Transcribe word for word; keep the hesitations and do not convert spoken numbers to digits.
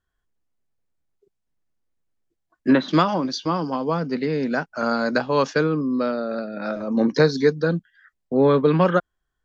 نسمعه نسمعه مع بعض، ليه لا؟ آه، ده هو فيلم آه، ممتاز جدا. وبالمرة